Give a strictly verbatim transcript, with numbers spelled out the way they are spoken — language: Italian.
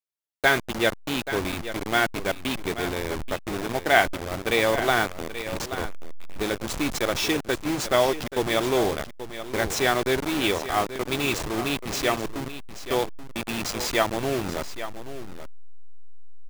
tanti gli articoli firmati da Big del Partito Democratico, Andrea Orlando della giustizia, la scelta giusta oggi come allora, Graziano Del Rio, altro ministro, uniti siamo tutti, divisi siamo nulla.